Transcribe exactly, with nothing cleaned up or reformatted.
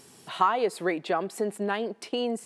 highest rate jump since nineteen